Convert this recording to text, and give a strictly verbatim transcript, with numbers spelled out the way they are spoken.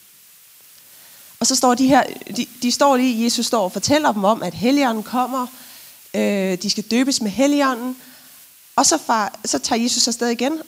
Og så står de her, de, de står lige, Jesus står og fortæller dem om, at Helligånden kommer, øh, de skal døbes med Helligånden, og så, far, så tager Jesus afsted igen,